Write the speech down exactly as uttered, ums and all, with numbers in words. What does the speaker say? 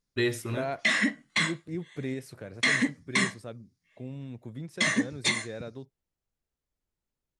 Preço, né? Pra... E o, e o preço, cara, exatamente o preço, sabe? Com, com vinte e sete anos ele já era